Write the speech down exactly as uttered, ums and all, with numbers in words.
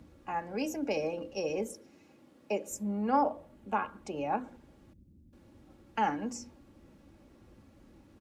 And the reason being is it's not that dear, and